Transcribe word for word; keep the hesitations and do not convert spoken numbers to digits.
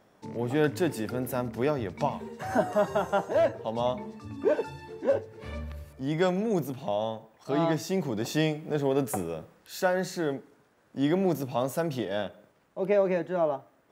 我觉得这几分咱不要也罢，好吗？一个木字旁和一个辛苦的辛，那是我的子。山是一个木字旁三撇。OK OK， 知道了。